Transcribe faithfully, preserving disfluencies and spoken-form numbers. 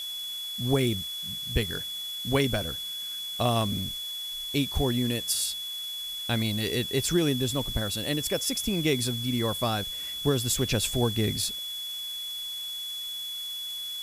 way bigger, way better. Um, eight core units. I mean, it, it's really, there's no comparison. And it's got sixteen gigs of D D R five, whereas the Switch has four gigs.